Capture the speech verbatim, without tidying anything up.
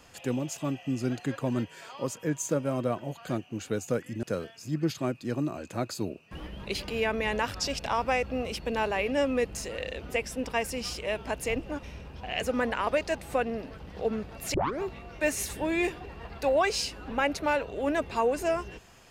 Demonstranten sind gekommen. Aus Elsterwerda auch Krankenschwester Ina. Sie beschreibt ihren Alltag so. Ich gehe ja mehr Nachtschicht arbeiten. Ich bin alleine mit sechsunddreißig Patienten. Also man arbeitet von um zehn bis früh durch, manchmal ohne Pause.